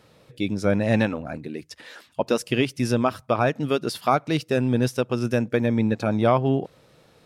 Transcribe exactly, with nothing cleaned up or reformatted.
gegen seine Ernennung eingelegt. Ob das Gericht diese Macht behalten wird, ist fraglich, denn Ministerpräsident Benjamin Netanyahu